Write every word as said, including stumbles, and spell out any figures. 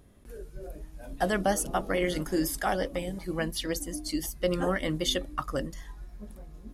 Other bus operators include Scarlet Band, who run services to Spennymoor and Bishop Auckland.